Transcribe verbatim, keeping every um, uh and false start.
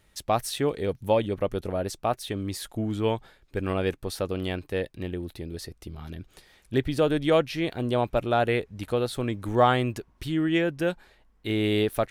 spazio e voglio proprio trovare spazio e mi scuso per non aver postato niente nelle ultime due settimane. L'episodio di oggi andiamo a parlare di cosa sono i grind period e faccio